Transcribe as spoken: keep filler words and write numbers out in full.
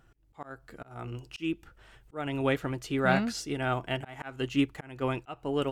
park um, Jeep running away from a T-Rex, mm-hmm. you know, and I have the Jeep kind of going up a little